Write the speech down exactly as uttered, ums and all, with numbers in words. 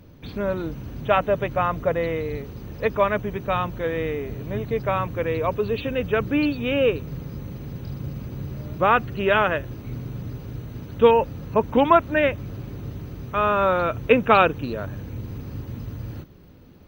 Charter पे काम करे, इकोनॉमी पे काम करे, मिलके काम करे। ऑपोजिशन ने जब भी ये बात किया है तो हुकूमत ने आ, इनकार किया है।